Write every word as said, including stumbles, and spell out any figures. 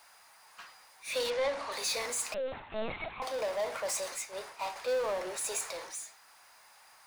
Fewer collisions take place at level crossings with active warning systems.